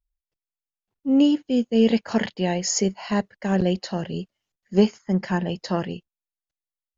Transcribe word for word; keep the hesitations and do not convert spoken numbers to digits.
Ni fydd eu recordiau sydd heb gael eu torri fyth yn cael eu torri.